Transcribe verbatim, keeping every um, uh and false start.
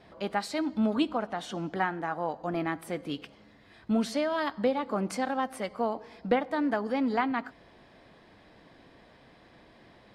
Eta zen mugikortasun plan dago honen atzetik. Museoa bera kontserbatzeko bertan dauden lanak